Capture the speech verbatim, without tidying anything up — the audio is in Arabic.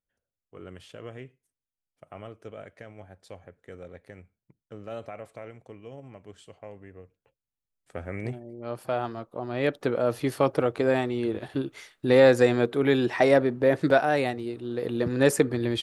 ولا مش شبهي. فعملت بقى كام واحد صاحب كده، لكن اللي انا اتعرفت عليهم كلهم ما بقوش صحابي برضه. فاهمني؟ ايوه فاهمك. اه ما هي بتبقى في فترة كده يعني اللي هي زي ما تقول الحقيقة بتبان بقى، يعني اللي مناسب من اللي مش